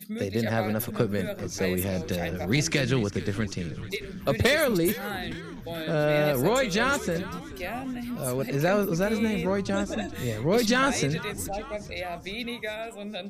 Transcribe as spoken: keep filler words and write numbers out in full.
they didn't have enough equipment, and so we had to reschedule with a different team. Apparently, uh, Roy Johnson, uh, what, is that was that his name? Roy Johnson? Yeah, Roy Johnson.